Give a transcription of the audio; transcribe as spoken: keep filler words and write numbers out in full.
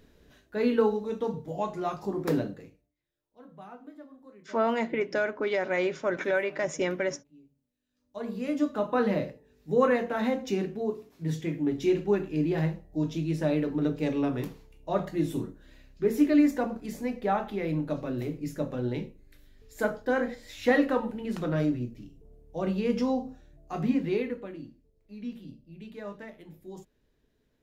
कई लोगों के तो बहुत लाखों रुपए लग गए और बाद में जब उनको return Fue un escritor cuya raíz folclórica siempre es- और ये जो कपल है वो रहता है चेरपू डिस्ट्रिक्ट में। चेरपू एक एरिया है कोची की साइड, मतलब केरला में, और थ्रिसूर। बेसिकली इस कम, इसने क्या किया, इन कपल ने इस कपल ने सत्तर शेल कंपनीज बनाई हुई थी। और ये जो अभी रेड पड़ी ईडी की, ईडी क्या होता है, एनफोर्स